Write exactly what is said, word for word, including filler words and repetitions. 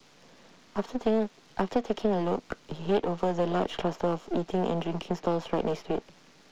After taking, after taking A look he headed over the large cluster of eating and drinking stalls right next to IT